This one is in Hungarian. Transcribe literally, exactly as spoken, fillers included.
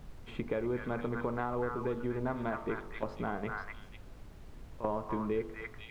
sikerült, mert amikor nála volt az egy gyűrű, nem merték használni a tündék.